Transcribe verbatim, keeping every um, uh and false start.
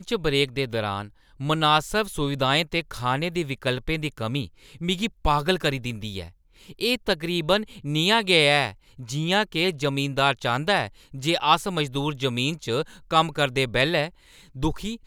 Lunch break दे दुरान मनासब सुविधाएं ते खाने दे विकल्पें दी कमी मिगी पागल करी दिंदी ऐ। एह् तकरीबन नेहा गै ऐ जि'यां के जमींदार चांह्‌दा ऐ जे अस मजदूर जमीना च कम्म करदे बेल्लै दुखी